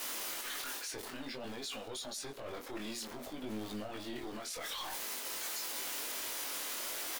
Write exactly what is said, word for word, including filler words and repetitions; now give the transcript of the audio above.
Cette même journée sont recensés par la police beaucoup de mouvements liés au massacre.